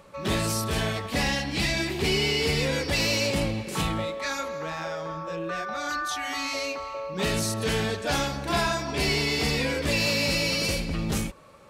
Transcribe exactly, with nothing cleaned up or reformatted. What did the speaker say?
Mister, can you hear me? Here we go round the lemon tree. Mister, don't come